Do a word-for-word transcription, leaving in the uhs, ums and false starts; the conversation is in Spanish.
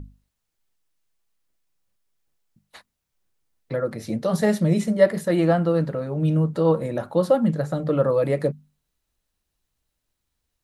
Claro que sí. Entonces, me dicen ya que está llegando dentro de un minuto eh, las cosas. Mientras tanto, le rogaría que